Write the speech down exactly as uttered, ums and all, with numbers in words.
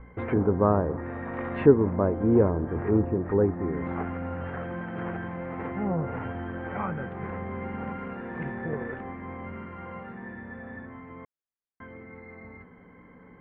Eastern Divide, chiseled by eons of ancient glaciers. Oh, God, that's good.